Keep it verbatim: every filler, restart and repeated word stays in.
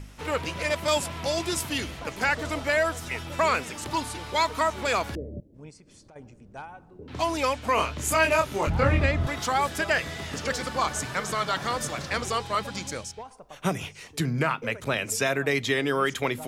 Of the N F L's oldest feud, the Packers and Bears in Prime's exclusive wildcard playoff game. Only on Prime. Sign up for a thirty-day free trial today. Restrictions apply. See Amazon dot com slash Amazon Prime for details. Honey, do not make plans Saturday, January twenty-fourth.